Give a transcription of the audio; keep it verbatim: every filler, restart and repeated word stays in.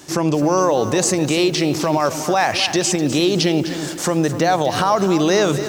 from the world, disengaging from our flesh, disengaging from the devil? How do we live